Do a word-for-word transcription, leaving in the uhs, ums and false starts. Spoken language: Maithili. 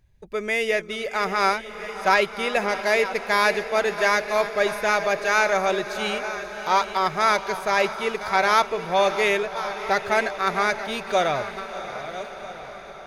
रूपमे यदि अहाँ साइकिल हँकैत काज पर जा कऽ पैसा बचा रहल छी आ अहाँक साइकिल खराप भऽ गेल तखन अहाँ की करब?